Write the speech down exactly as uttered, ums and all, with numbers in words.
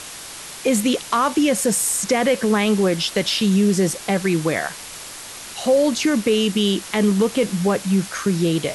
is the obvious aesthetic language that she uses everywhere. Hold your baby and look at what you've created.